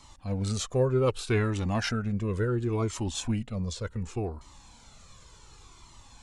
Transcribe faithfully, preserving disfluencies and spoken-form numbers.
I was escorted upstairs and ushered into a very delightful suite on the second floor.